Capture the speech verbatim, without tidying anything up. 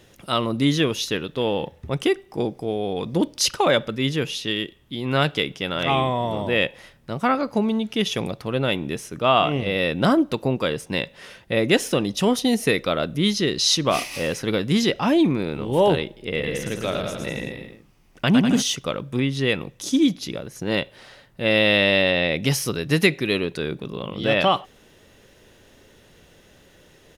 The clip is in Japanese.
あの ディージェー をしてると、まあ、結構こうどっちかはやっぱ ディージェー をしていなきゃいけないのでなかなかコミュニケーションが取れないんですが、うんえー、なんと今回ですね、えー、ゲストに超新星から ディージェー 芝、えー、それから ディージェー アイムのふたり、えー、それからですねアニプッシュから ブイジェー のキイチがですね、えー、ゲストで出てくれるということなので